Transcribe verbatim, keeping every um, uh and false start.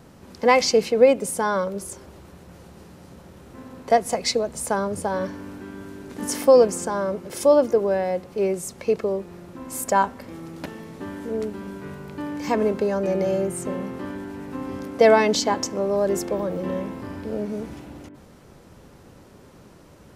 And actually, if you read the Psalms, that's actually what the Psalms are. It's full of psalm, full of the word is people stuck, having to be on their knees, and their own shout to the Lord is born, you know. Mm-hmm.